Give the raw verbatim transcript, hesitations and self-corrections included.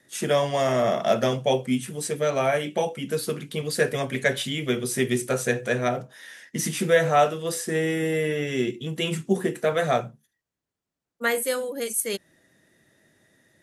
tirar uma, a dar um palpite, você vai lá e palpita sobre quem você é. Tem um aplicativo, aí você vê se está certo ou errado. E se tiver errado, você entende por que que estava errado. Mas eu receio.